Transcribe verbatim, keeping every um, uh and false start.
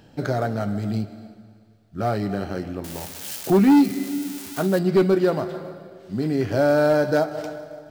karangan mini la ilaha illallah kuli anna nyige maryama mini hada